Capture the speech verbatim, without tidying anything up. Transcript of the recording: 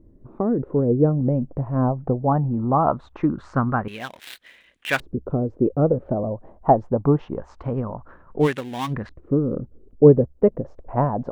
hard for a young mink to have the one he loves choose somebody else, just because the other fellow has the bushiest tail, or the longest fur, or the thickest pads